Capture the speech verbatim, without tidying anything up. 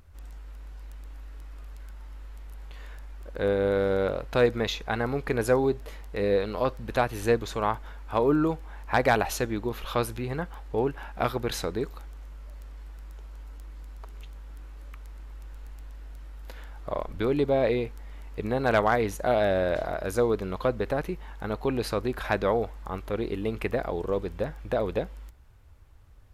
آه طيب ماشي، انا ممكن ازود آه النقاط بتاعتي ازاي بسرعة؟ هقول له هاجي على حسابي جوه في الخاص بي هنا واقول اخبر صديق، اه بيقول لي بقى ايه ان انا لو عايز ازود النقاط بتاعتي انا كل صديق هدعوه عن طريق اللينك ده او الرابط ده ده او ده،